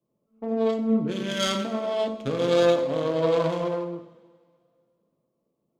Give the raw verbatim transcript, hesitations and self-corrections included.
von der Matte ab.